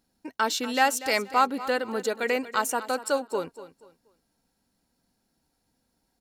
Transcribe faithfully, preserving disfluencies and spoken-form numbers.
आशिल्ल्या स्टॅम्पा भितर म्हजे कडेन आसा तो चौकोन